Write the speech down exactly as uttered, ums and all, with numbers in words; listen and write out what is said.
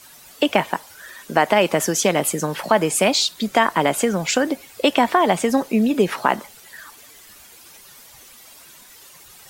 et Kapha. Vata est associé à la saison froide et sèche, Pitta à la saison chaude et Kapha à la saison humide et froide.